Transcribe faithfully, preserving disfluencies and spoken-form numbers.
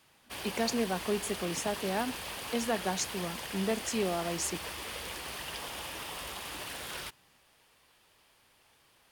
Ikasle bakoitzeko izatea ez da gastua, inbertsioa baizik.